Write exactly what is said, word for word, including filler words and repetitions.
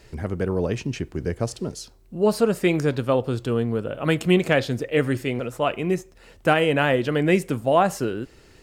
and have a better relationship with their customers. What sort of things are developers doing with it? I mean, communication's everything, but it's like in this day and age, I mean, these devices,